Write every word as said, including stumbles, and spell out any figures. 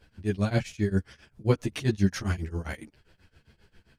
did last year what the kids are trying to write.